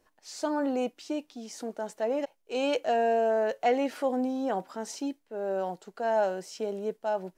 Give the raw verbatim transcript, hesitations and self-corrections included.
sans les pieds qui sont installés. Et euh, elle est fournie en principe, euh, en tout cas euh, si elle n'y est pas, vous